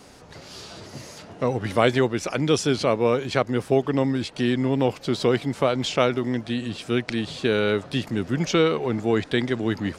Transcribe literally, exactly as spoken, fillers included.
Ich weiß nicht, ob es anders ist, aber ich habe mir vorgenommen, ich gehe nur noch zu solchen Veranstaltungen, die ich wirklich, die ich mir wünsche und wo ich denke, wo ich mich